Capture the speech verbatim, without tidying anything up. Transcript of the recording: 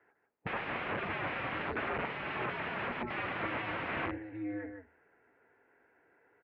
Here.